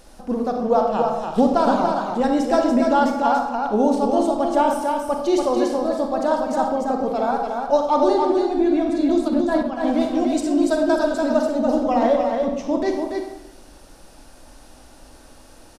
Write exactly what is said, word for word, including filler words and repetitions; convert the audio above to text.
पूर्वता पूर्वा था होता रहा, यानी इसका जो विकास था वो सत्रह सौ पचास पच्चीस सौ से सत्रह सौ पचास ईसा पूर्व तक होता रहा। और अगले वीडियो में भी हम सिंधु सभ्यता ही पढ़ेंगे, क्योंकि सिंधु सभ्यता का सिलेबस बहुत बड़ा है। छोटे छोटे